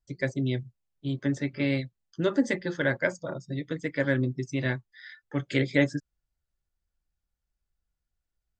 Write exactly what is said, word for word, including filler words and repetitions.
sí, casi nieva. Y pensé que, no pensé que fuera caspa, o sea, yo pensé que realmente sí era porque el Jesús,